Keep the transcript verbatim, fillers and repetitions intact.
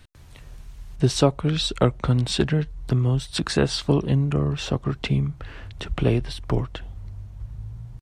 The Sockers are considered the most successful indoor soccer team to play the sport.